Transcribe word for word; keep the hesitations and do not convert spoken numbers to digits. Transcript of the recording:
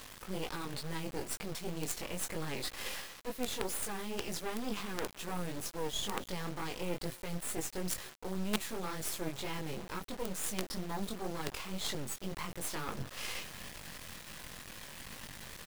Clear armed neighbours continues to escalate. Officials say Israeli Harriet drones were shot down by air defence systems or neutralised through jamming after being sent to multiple locations in Pakistan.